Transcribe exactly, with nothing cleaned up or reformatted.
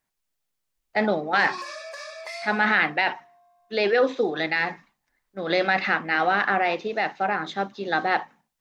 แต่หนูอะทำอาหารแบบเลเวลสูงเลยนะหนูเลยมาถามนะว่าอะไรที่แบบฝรั่งชอบกินแล้วแบบ